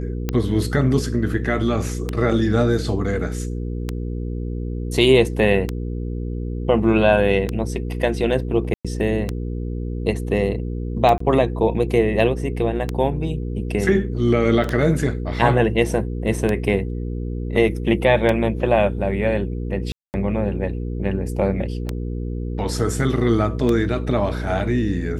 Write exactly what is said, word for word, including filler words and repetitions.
pues buscando significar las realidades obreras. Sí, este, por ejemplo, la de no sé qué canciones, pero que dice, este, va por la combi, que algo así que va en la combi y que, Sí, la de la carencia, ajá. ándale, esa, esa de que eh, explica realmente la, la vida del, del chilango, ¿no? Del, del, del Estado de México. Pues es el relato de ir a trabajar y